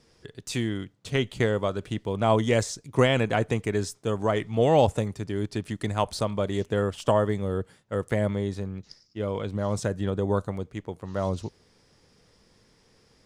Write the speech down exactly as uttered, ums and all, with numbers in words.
to take care of other people. Now, yes, granted, I think it is the right moral thing to do to, if you can help somebody if they're starving or, or families. And, you know, as Marilyn said, you know, they're working with people from Maryland's